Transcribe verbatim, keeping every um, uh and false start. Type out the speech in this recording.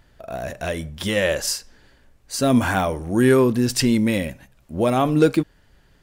I, I guess, somehow reel this team in. What I'm looking